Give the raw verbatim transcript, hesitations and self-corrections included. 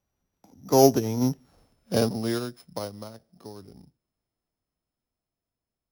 Golding, and lyrics by Mack Gordon.